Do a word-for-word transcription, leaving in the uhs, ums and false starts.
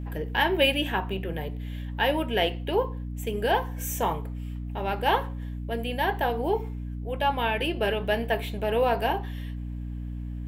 I am very happy tonight. I would like to sing a song. ಅವಾಗ ಒಂದಿನ ತಾವು ಊಟ ಮಾಡಿ ಬರೋ ಬಂದ ತಕ್ಷಣ ಬರುವಾಗ